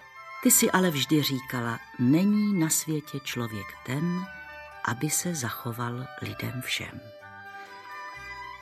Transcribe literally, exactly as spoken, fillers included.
Ty si ale vždy říkala, není na světě člověk ten, aby se zachoval lidem všem.